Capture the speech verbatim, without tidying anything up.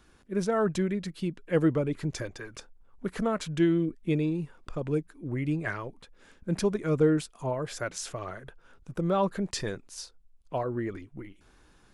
It is our duty to keep everybody contented. We cannot do any public weeding out until the others are satisfied that the malcontents are really we.